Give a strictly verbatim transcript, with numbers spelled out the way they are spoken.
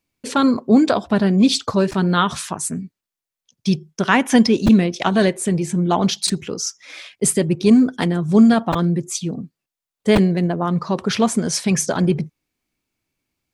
und auch bei den Nichtkäufern nachfassen. Die dreizehnte E-Mail, die allerletzte in diesem Launch-Zyklus, ist der Beginn einer wunderbaren Beziehung. Denn wenn der Warenkorb geschlossen ist, fängst du an, die Beziehung